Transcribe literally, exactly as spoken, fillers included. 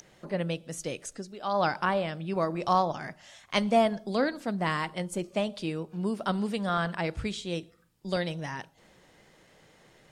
We're going to make mistakes because we all are. I am, you are, we all are. And then learn from that and say, thank you, move. I'm moving on. I appreciate learning that.